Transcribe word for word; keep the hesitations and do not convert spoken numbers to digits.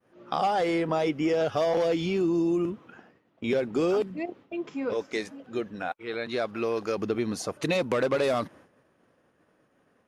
Hi, my dear. How are you? You are good? Good, thank you. Okay, good ना। जी आप लोग Abu Dhabi मुसफ़ कितने बड़े बड़े आंख